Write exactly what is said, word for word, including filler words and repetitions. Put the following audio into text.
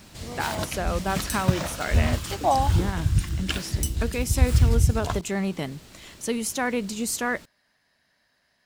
that. So that's how it started. Yeah, interesting. Okay, so tell us about the journey then. So you started, did you start